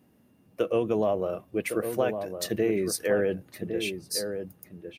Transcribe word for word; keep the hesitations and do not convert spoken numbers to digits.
the Ogallala, which the reflect Ogallala, today's which reflect arid today's conditions. Arid conditions.